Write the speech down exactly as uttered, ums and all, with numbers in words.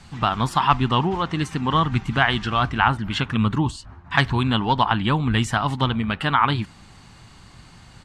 نصح بضرورة الاستمرار باتباع إجراءات العزل بشكل مدروس، حيث إن الوضع اليوم ليس أفضل مما كان عليه